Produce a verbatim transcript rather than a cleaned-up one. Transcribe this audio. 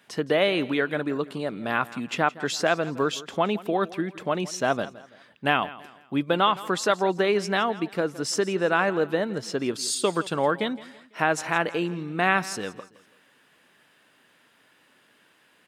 Today, we are going to be looking at Matthew chapter seven, verse twenty-four through twenty-seven. Now, we've been off for several days now because the city that I live in, the city of Silverton, Oregon, has had a massive